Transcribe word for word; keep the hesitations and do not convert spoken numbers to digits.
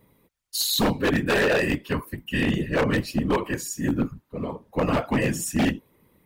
super ideia aí que eu fiquei realmente enlouquecido quando, quando a conheci.